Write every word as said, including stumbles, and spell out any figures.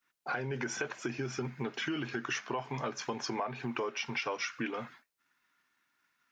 Einige Sätze hier sind natürlicher gesprochen als von so manchem deutschen Schauspieler.